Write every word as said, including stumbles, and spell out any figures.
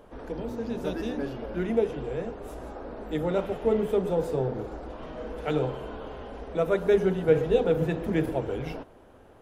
Comment ça, les indices de l'imaginaire? Et voilà pourquoi nous sommes ensemble. Alors, la vague belge de l'imaginaire, ben vous êtes tous les trois belges.